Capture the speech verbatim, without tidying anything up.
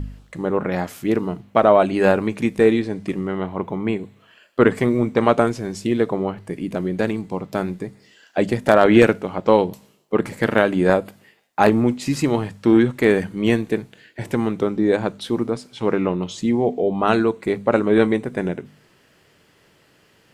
que me lo reafirman para validar mi criterio y sentirme mejor conmigo. Pero es que en un tema tan sensible como este y también tan importante, hay que estar abiertos a todo, porque es que en realidad hay muchísimos estudios que desmienten este montón de ideas absurdas sobre lo nocivo o malo que es para el medio ambiente tener